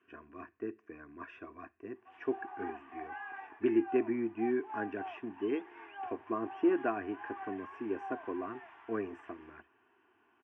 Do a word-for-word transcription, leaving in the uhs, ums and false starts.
Hocam vahdet veya mahşa vahdet çok özlüyor. Birlikte büyüdüğü ancak şimdi toplantıya dahi katılması yasak olan o insanlar.